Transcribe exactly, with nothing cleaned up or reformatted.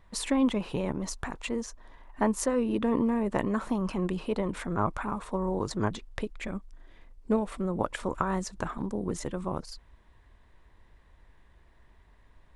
a stranger here, Miss Patches, and so you don't know that nothing can be hidden from our powerful ruler's magic picture, nor from the watchful eyes of the humble Wizard of Oz.